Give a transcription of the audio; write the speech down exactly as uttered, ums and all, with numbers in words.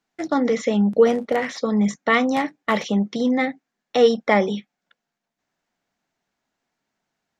donde se encuentra son España, Argentina e Italia.